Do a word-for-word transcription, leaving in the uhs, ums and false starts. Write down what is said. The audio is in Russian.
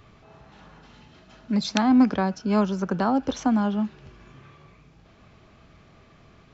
начинаем играть я уже загадала персонажа